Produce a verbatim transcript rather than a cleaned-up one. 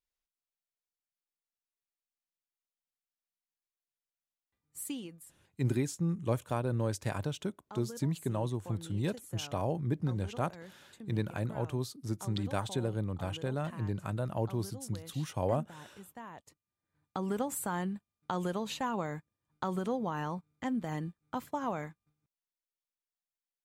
In Dresden läuft gerade ein neues Theaterstück, das ziemlich genauso funktioniert. Ein Stau mitten in der Stadt. In den einen Autos sitzen die Darstellerinnen und Darsteller, in den anderen Autos sitzen die Zuschauer. A little sun, a little shower, a little while and then a flower.